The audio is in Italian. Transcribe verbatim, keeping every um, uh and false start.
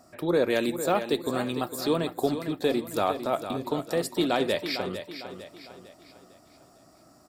realizzate con animazione computerizzata in contesti live action.